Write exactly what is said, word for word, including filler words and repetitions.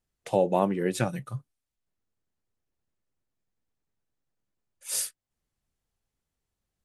더 마음이 열지 않을까?